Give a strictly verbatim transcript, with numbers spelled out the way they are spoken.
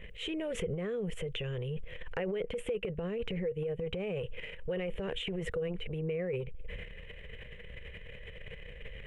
"She knows it now," said Johnny. "I went to say goodbye to her the other day when I thought she was going to be married.